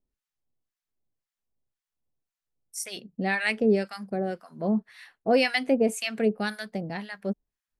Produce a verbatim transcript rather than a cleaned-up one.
Sí, la verdad que yo concuerdo con vos. Obviamente que siempre y cuando tengas la posibilidad